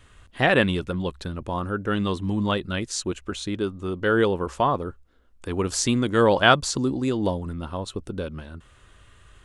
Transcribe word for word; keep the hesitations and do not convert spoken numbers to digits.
Had any of them looked in upon her during those moonlight nights which preceded the burial of her father, they would have seen the girl absolutely alone in the house with the dead man.